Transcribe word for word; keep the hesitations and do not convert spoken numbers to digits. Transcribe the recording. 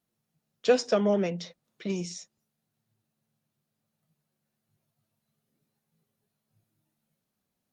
Just a moment, please.